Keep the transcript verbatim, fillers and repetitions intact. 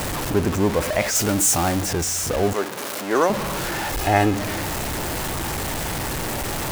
with a group of excellent scientists over Europe, and